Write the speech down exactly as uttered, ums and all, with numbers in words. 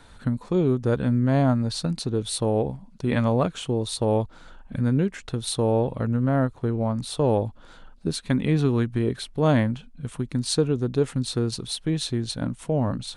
conclude that in man the sensitive soul, the intellectual soul, and the nutritive soul are numerically one soul. This can easily be explained if we consider the differences of species and forms.